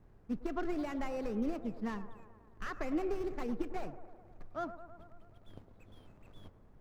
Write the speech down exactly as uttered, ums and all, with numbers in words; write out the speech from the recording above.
മിക്കപ്പുറത്ത് ഇല്ലാണ്ടായാലും എങ്ങനെയാ കൃഷ്ണ? ആ പെണ്ണെന്തെങ്കിലും കഴിക്കട്ടെ. ഓ